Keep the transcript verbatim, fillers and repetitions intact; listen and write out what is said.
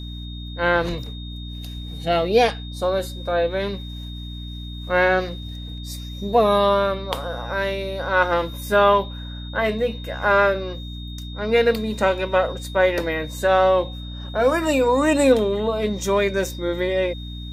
Um, so yeah, so let's dive in. Um, um, I, um, so, I think, um, I'm gonna be talking about Spider-Man. So, I really, really enjoyed this movie.